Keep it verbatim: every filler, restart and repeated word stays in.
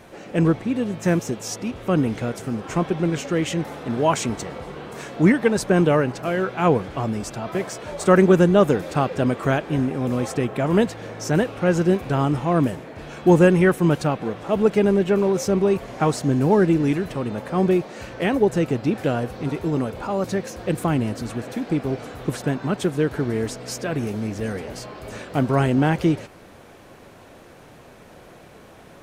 and repeated attempts at steep funding cuts from the Trump administration in Washington. We're going to spend our entire hour on these topics, starting with another top Democrat in Illinois state government, Senate President Don Harmon. We'll then hear from a top Republican in the General Assembly, House Minority Leader Tony McCombie, and we'll take a deep dive into Illinois politics and finances with two people who've spent much of their careers studying these areas. I'm Brian Mackey.